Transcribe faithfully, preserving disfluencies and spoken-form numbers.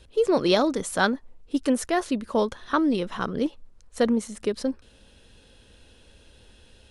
He's not the eldest son. He can scarcely be called Hamley of Hamley, said Missus Gibson.